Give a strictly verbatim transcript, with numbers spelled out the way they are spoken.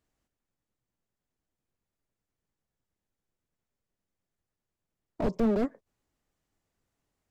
어떤 걸?